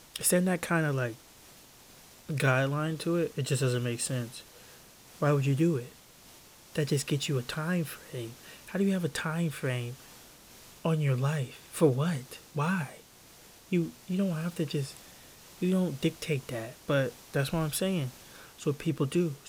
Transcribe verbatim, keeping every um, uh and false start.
It's in that kind of like guideline to it. It just doesn't make sense. Why would you do it? That just gets you a time frame. How do you have a time frame on your life? For what? Why? You you don't have to just, you don't dictate that. But that's what I'm saying. That's what people do.